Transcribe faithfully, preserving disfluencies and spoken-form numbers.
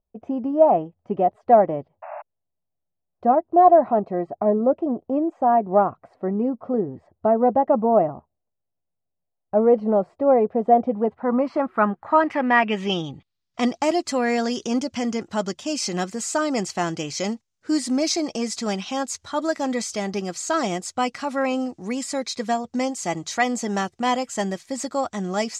T D A to get started. Dark Matter Hunters are looking inside rocks for new clues by Rebecca Boyle. Original story presented with permission from Quanta Magazine, an editorially independent publication of the Simons Foundation, whose mission is to enhance public understanding of science by covering research developments and trends in mathematics and the physical and life